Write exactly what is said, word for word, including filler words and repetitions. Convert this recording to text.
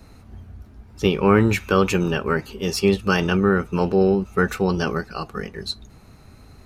The Orange Belgium network is used by a number of mobile virtual network operators.